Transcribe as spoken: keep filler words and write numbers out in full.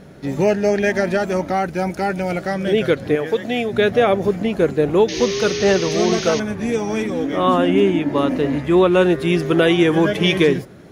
बहुत लोग लेकर जाते हो काटते, हम काटने वाला काम नहीं, नहीं करते हैं, खुद नहीं, वो कहते हैं आप खुद नहीं करते हैं, लोग खुद करते हैं तो वो उनका, हाँ यही बात है जी, जो अल्लाह ने चीज़ बनाई है वो ठीक है।